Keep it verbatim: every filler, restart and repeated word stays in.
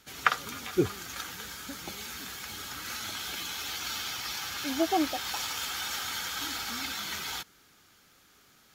Bukan tak.